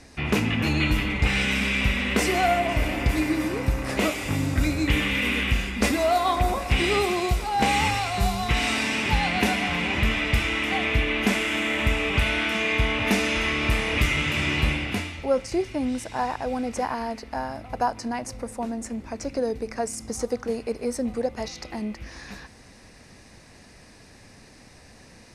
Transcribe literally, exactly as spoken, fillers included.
Well, two things I, I wanted to add uh, about tonight's performance in particular, because specifically it is in Budapest, and